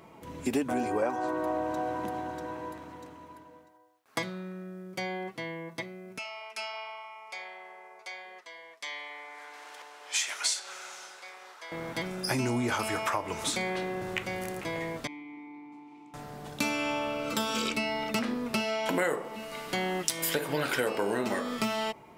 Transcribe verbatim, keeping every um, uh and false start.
You did really well. Seamus, I know you have your problems. Come here. It's like I want to clear up a rumour.